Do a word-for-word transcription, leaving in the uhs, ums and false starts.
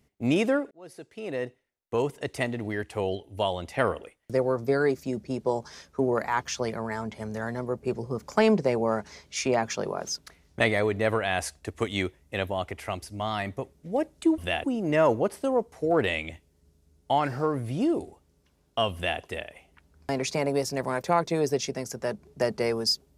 Neither was subpoenaed. Both attended, we are told, voluntarily. There were very few people who were actually around him. There are a number of people who have claimed they were. She actually was. Maggie, I would never ask to put you in Ivanka Trump's mind, but what do that we know? What's the reporting on her view of that day? My understanding, based on everyone I've talked to, is that she thinks that that, that day was